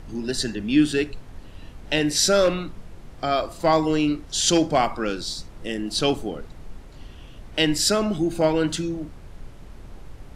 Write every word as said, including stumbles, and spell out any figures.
who listen to music, and some uh, following soap operas and so forth, and some who fall into